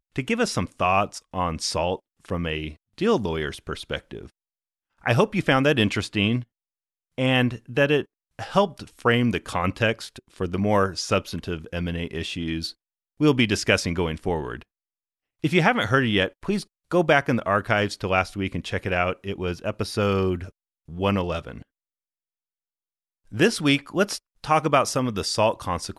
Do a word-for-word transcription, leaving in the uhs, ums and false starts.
to give us some thoughts on SALT from a deal lawyer's perspective. I hope you found that interesting and that it helped frame the context for the more substantive M and A issues we'll be discussing going forward. If you haven't heard it yet, please go back in the archives to last week and check it out. It was episode one eleven. This week, let's talk about some of the SALT consequences